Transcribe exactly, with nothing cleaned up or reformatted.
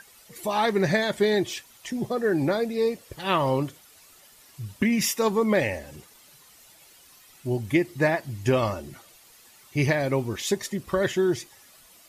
five and a half inch, two hundred ninety-eight pound beast of a man will get that done. He had over sixty pressures